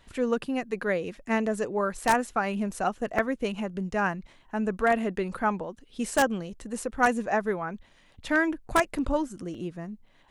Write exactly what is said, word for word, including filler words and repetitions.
After looking at the grave, and as it were satisfying himself that everything had been done, and the bread had been crumbled, he suddenly, to the surprise of everyone, turned, quite composedly even,